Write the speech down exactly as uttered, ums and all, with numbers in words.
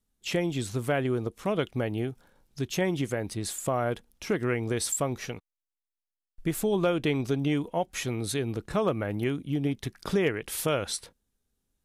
changes the value in the product menu, the change event is fired, triggering this function. Before loading the new options in the color menu, you need to clear it first.